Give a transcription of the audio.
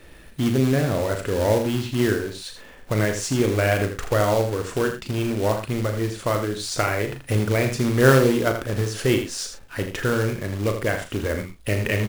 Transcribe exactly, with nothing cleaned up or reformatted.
Even now, after all these years, when I see a lad of twelve or fourteen walking by his father's side and glancing merrily up at his face, I turn and look after them and